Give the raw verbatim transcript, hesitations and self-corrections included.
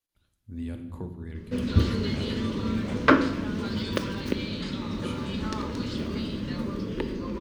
The unincorporated community